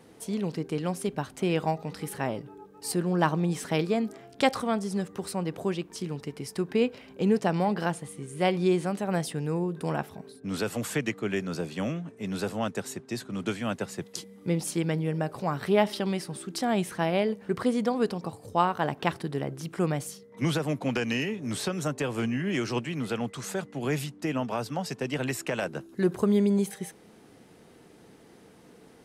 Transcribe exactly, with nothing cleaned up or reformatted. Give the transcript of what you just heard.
ont été lancés par Téhéran contre Israël. Selon l'armée israélienne, quatre-vingt-dix-neuf pour cent des projectiles ont été stoppés, et notamment grâce à ses alliés internationaux, dont la France. Nous avons fait décoller nos avions et nous avons intercepté ce que nous devions intercepter. Même si Emmanuel Macron a réaffirmé son soutien à Israël, le président veut encore croire à la carte de la diplomatie. Nous avons condamné, nous sommes intervenus et aujourd'hui nous allons tout faire pour éviter l'embrasement, c'est-à-dire l'escalade. Le Premier ministre